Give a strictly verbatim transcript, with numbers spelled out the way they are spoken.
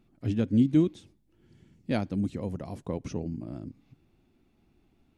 Als je dat niet doet, ja, dan moet je over de afkoopsom uh,